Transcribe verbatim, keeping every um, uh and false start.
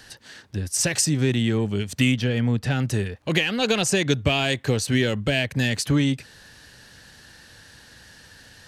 the sexy video with D J Mutante. Okay, I'm not gonna say goodbye, cause we are back next week.